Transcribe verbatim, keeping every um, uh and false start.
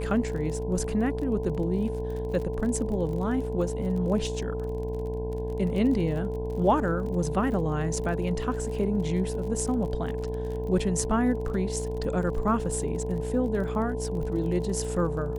countries was connected with the belief that the principle of life was in moisture. In India, water was vitalized by the intoxicating juice of the soma plant, which inspired priests to utter prophecies and filled their hearts with religious fervor.